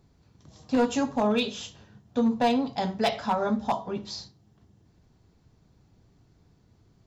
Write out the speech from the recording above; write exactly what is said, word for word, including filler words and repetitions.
Teochew porridge, tumpeng and blackcurrant pork ribs.